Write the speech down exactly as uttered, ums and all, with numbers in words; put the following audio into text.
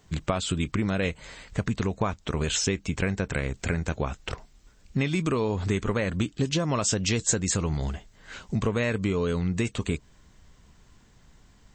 Il passo di Prima Re, capitolo quattro, versetti trentatré e trentaquattro. Nel libro dei Proverbi leggiamo la saggezza di Salomone. Un proverbio è un detto che